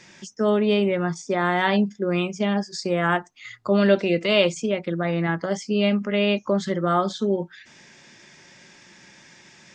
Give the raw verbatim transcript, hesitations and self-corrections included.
historia y demasiada influencia en la sociedad, como lo que yo te decía, que el vallenato ha siempre conservado su